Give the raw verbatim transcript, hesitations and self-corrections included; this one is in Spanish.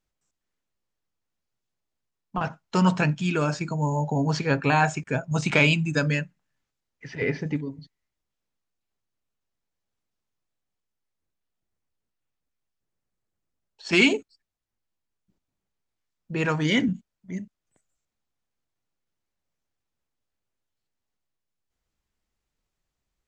Más tonos tranquilos, así como, como música clásica, música indie también, ese, ese tipo de música. ¿Sí? Pero bien, bien.